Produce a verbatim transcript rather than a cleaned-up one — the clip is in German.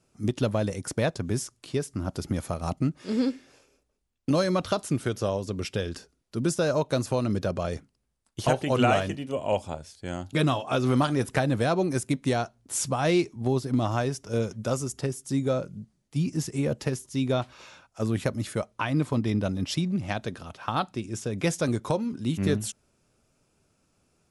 mittlerweile Experte bist. Kirsten hat es mir verraten. Mhm. Neue Matratzen für zu Hause bestellt. Du bist da ja auch ganz vorne mit dabei. Ich habe die online. Gleiche, die du auch hast, ja. Genau, also wir machen jetzt keine Werbung. Es gibt ja zwei, wo es immer heißt, äh, das ist Testsieger, die ist eher Testsieger. Also ich habe mich für eine von denen dann entschieden, Härtegrad hart. Die ist äh, gestern gekommen, liegt mhm. jetzt